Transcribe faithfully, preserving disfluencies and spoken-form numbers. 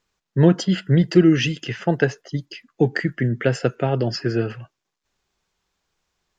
Motifs mythologiques et fantastiques occupent une place à part dans ses œuvres.